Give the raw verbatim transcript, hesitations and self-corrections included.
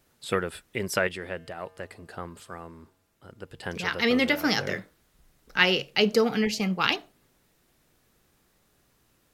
sort of inside your head doubt that can come from uh, the potential. Yeah, I mean, they're definitely out there. there. I, I don't understand why.